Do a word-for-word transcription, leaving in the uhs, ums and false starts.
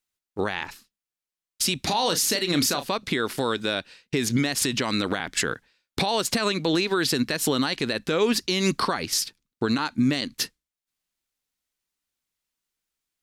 wrath. See, Paul is setting himself up here for the his message on the rapture. Paul is telling believers in Thessalonica that those in Christ were not meant